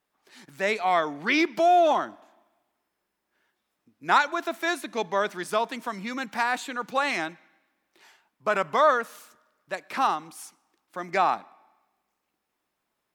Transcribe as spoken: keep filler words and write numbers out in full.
They are reborn. Not with a physical birth resulting from human passion or plan, but a birth that comes from God.